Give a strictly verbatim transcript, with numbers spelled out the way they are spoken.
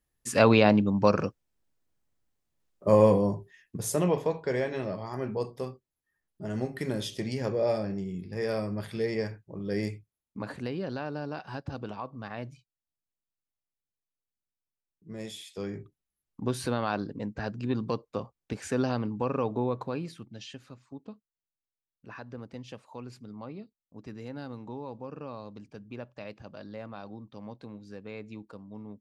قوي يعني من بره. اه اه. بس انا بفكر يعني أنا لو هعمل بطة، انا ممكن اشتريها بقى يعني اللي هي مخلية ولا ايه؟ مخلية؟ لا لا لا، هاتها بالعظم عادي. ماشي طيب. بص بقى يا معلم، انت هتجيب البطة تغسلها من بره وجوه كويس وتنشفها في فوطة لحد ما تنشف خالص من المية، وتدهنها من جوه وبره بالتتبيلة بتاعتها بقى اللي هي معجون طماطم وزبادي وكمون